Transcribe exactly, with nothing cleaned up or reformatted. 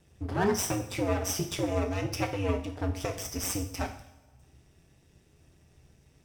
Grand sanctuaire situé à l'intérieur du complexe de Sita.